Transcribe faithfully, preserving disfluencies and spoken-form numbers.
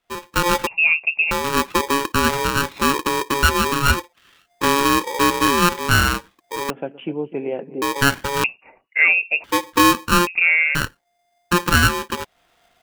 Los archivos de, de...